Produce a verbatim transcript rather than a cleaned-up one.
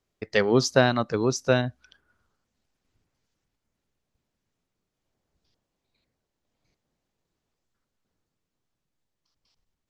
¿Te gusta? ¿No te gusta?